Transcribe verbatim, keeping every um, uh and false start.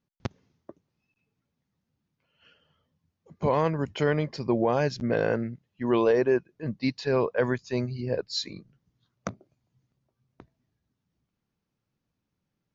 Upon returning to the wise men, he related in detail everything he had seen.